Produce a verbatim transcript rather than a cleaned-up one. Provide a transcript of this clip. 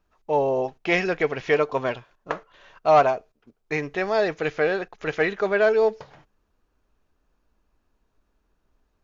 o qué es lo que prefiero comer, ¿no? Ahora, en tema de preferir, preferir comer algo,